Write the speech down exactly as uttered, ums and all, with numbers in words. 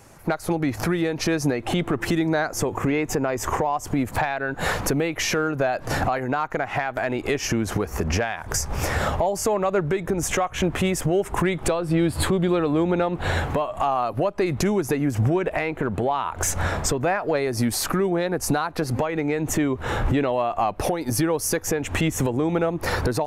Next one will be three inches, and they keep repeating that, so it creates a nice cross weave pattern to make sure that uh, you're not going to have any issues with the jacks. Also, another big construction piece, Wolf Creek does use tubular aluminum, but uh, what they do is they use wood anchor blocks. So that way, as you screw in, it's not just biting into, you know, a, a zero point zero six inch piece of aluminum. There's